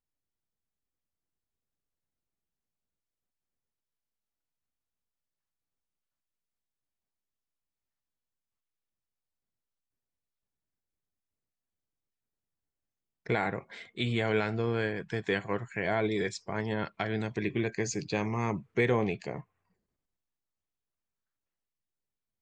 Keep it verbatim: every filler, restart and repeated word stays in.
Claro, y hablando de, de terror real y de España, hay una película que se llama Verónica.